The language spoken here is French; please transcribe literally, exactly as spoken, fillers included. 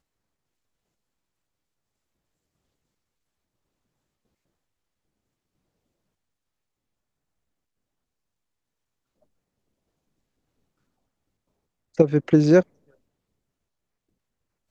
Ça fait plaisir.